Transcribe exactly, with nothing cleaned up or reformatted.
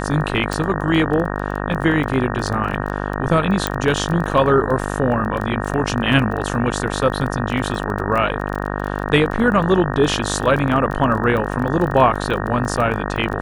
and cakes of agreeable and variegated design, without any suggestion in color or form of the unfortunate animals from which their substance and juices were derived. They appeared on little dishes sliding out upon a rail from a little box at one side of the table